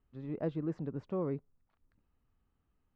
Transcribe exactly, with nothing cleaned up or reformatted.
as you listen to the story.